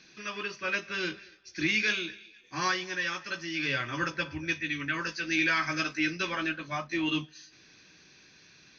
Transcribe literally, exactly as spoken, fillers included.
ഒരു സ്ഥലത്ത് സ്ത്രീകൾ ആ ഇങ്ങനെ യാത്ര ചെയ്യുകയാണ് അവിടുത്തെ പുണ്യത്തിന് വേണ്ടി. അവിടെ ചെന്ന് ഇലാ ഹദറത്ത് എന്ത് പറഞ്ഞിട്ട് ഫാത്തിഹ ഓതും?